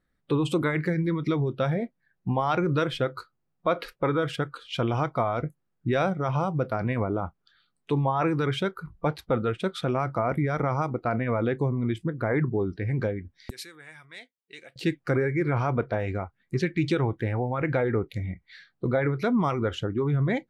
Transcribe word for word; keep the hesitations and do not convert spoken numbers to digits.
तो दोस्तों गाइड का हिंदी मतलब होता है मार्गदर्शक, पथ प्रदर्शक, सलाहकार या राह बताने वाला। तो मार्गदर्शक, पथ प्रदर्शक, सलाहकार या राह बताने वाले को हम इंग्लिश में गाइड बोलते हैं। गाइड जैसे वह हमें एक अच्छे करियर की राह बताएगा, जैसे टीचर होते हैं वो हमारे गाइड होते हैं। तो गाइड मतलब मार्गदर्शक, जो भी हमें